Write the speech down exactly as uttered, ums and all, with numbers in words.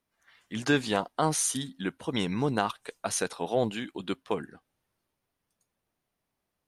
Il devient ainsi le premier monarque à s'être rendu aux deux pôles.